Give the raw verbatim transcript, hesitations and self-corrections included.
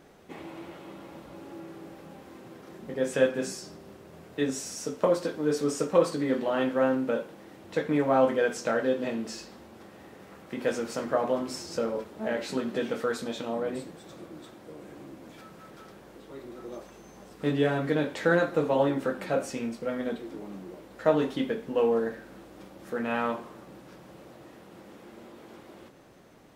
Like I said, this is supposed to. This was supposed to be a blind run, but it took me a while to get it started, and because of some problems, so I actually did the first mission already. And yeah, I'm gonna turn up the volume for cutscenes, but I'm gonna probably keep it lower for now.